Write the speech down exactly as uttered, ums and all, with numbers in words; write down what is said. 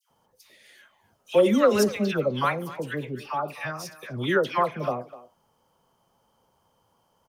Well, you are listening to the Mindful Drinking Podcast, and we are talking about